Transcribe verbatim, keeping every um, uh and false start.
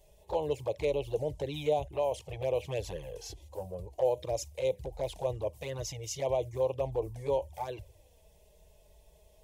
con los Vaqueros de Montería los primeros meses. Como en otras épocas, cuando apenas iniciaba, Jordan volvió al